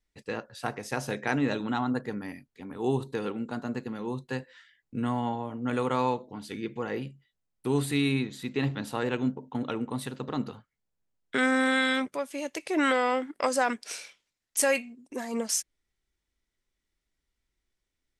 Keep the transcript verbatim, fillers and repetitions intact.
este, o sea, que sea cercano y de alguna banda que me, que me guste o de algún cantante que me guste, no, no he logrado conseguir por ahí. ¿Tú sí, sí tienes pensado ir a algún, con- algún concierto pronto? Mm, pues fíjate que no, o sea, soy, ay, no sé.